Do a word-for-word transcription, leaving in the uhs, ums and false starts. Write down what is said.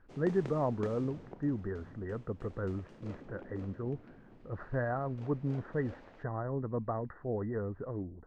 Lady Barbara looked dubiously at the proposed Easter angel, a fair, wooden-faced child of about four years old.